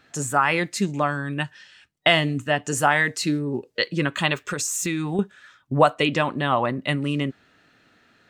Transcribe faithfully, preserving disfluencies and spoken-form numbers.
desire to learn and that desire to, you know, kind of pursue what they don't know and, and lean in.